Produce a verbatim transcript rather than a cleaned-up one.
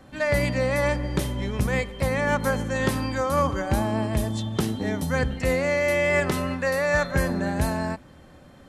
Lady, you make everything go right every day and every night.